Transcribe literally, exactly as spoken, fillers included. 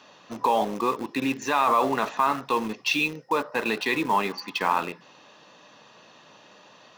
Hong Kong utilizzava una Phantom cinque per le cerimonie ufficiali.